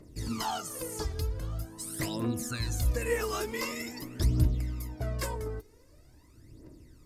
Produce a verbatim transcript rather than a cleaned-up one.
Нас солнце стрелами